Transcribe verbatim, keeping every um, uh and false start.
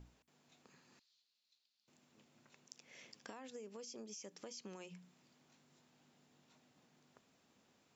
каждый восемьдесят восьмой